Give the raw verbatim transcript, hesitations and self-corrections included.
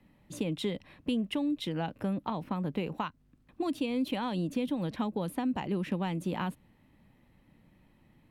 限制，并终止了跟澳方的对话。目前全澳已接种了超过三百六十万剂阿